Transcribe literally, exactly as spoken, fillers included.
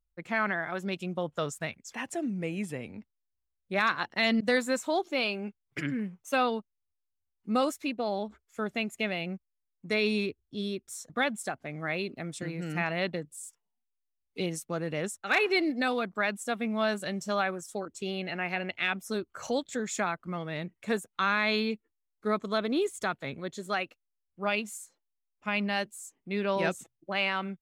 the counter, I was making both those things. That's amazing. Yeah. And there's this whole thing. So most people for Thanksgiving, they eat bread stuffing, right? I'm sure mm-hmm. you've had it. It's is what it is. I didn't know what bread stuffing was until I was fourteen, and I had an absolute culture shock moment because I grew up with Lebanese stuffing, which is like rice, pine nuts, noodles, yep. lamb,